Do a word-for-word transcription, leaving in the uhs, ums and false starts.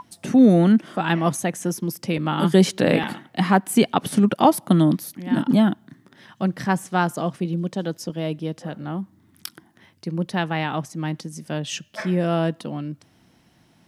tun. Vor allem auch Sexismus-Thema. Richtig. Ja. Er hat sie absolut ausgenutzt. Ja. ja. Und krass war es auch, wie die Mutter dazu reagiert hat, ne? Die Mutter war ja auch, sie meinte, sie war schockiert und